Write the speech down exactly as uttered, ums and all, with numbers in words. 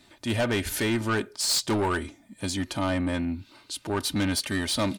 Do you have a favorite story as your time in sports ministry or some